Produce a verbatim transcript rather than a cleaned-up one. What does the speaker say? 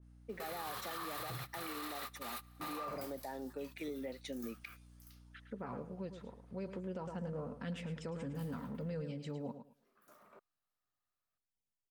Gara txandiarrak hain indartsuak, biogrametan goikildertsundik. 是吧？我不会做，我也不知道它那个安全标准在哪儿，我都没有研究过。